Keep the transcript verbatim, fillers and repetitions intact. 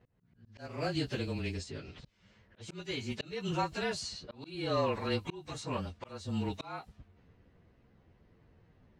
de Ràdio Telecomunicacions. Així mateix, i també nosaltres, avui al Ràdio Club Barcelona, per desenvolupar